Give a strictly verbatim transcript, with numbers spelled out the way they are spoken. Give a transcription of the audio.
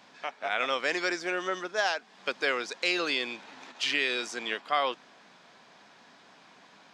I don't know if anybody's going to remember that, but there was alien jizz in your car.